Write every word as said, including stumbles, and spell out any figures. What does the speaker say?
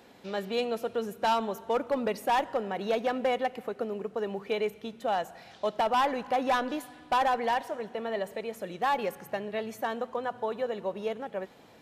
Más bien nosotros estábamos por conversar con María Yamberla, que fue con un grupo de mujeres quichuas Otavalo y Cayambis, para hablar sobre el tema de las ferias solidarias que están realizando con apoyo del gobierno a través